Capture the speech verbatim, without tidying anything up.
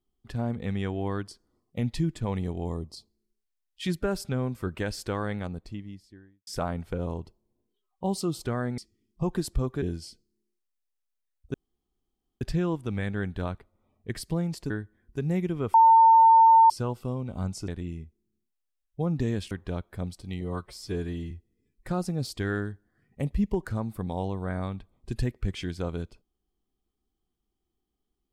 two-time Emmy Awards, and two Tony Awards. She's best known for guest starring on the T V series Seinfeld, also starring Hocus Pocus. The, the Tale of the Mandarin Duck explains to her the negative effect of cell phone on society. One day a duck comes to New York City, causing a stir, and people come from all around to take pictures of it.